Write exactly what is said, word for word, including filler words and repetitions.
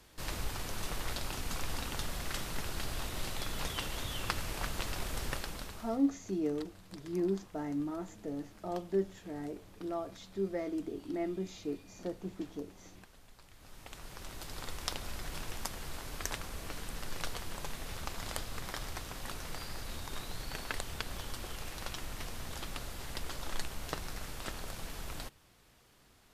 Hung seal used by masters of the tribe lodged to validate membership certificates.